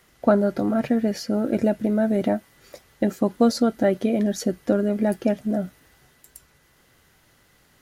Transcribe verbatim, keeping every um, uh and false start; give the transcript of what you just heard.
Cuando Tomás regresó en la primavera, enfocó su ataque en el sector de Blaquerna.